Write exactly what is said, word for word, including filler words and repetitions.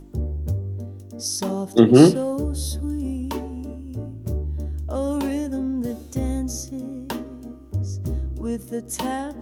Soft and mm-hmm. so sweet, a rhythm that dances with the tap